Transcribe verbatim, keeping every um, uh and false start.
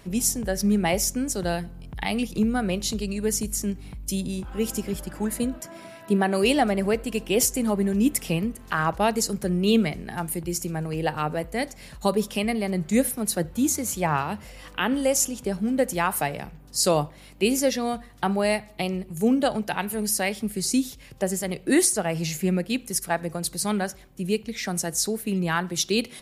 wissen, dass mir meistens oder eigentlich immer Menschen gegenüber sitzen, die ich richtig, richtig cool finde. Die Manuela, meine heutige Gästin, habe ich noch nicht kennt, aber das Unternehmen, für das die Manuela arbeitet, habe ich kennenlernen dürfen, und zwar dieses Jahr anlässlich der hundert-Jahr-Feier. So, das ist ja schon einmal ein Wunder unter Anführungszeichen für sich, dass es eine österreichische Firma gibt, das freut mich ganz besonders, die wirklich schon seit so vielen Jahren besteht.